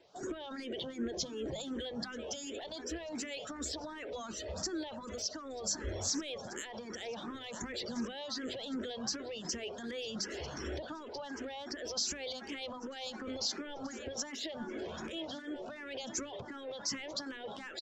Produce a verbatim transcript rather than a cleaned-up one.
Firmly between the teeth, England dug deep and it's Rogic crossed to whitewash to level the scores. Smith added a high-pressure conversion for England to retake the lead. The clock went red as Australia came away from the scrum with possession. England, bearing a drop goal attempt, allowed gaps